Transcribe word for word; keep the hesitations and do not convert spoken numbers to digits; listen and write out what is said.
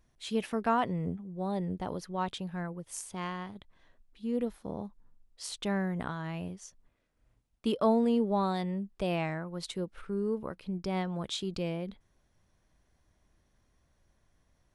She had forgotten one that was watching her with sad, beautiful, stern eyes. The only one there was to approve or condemn what she did.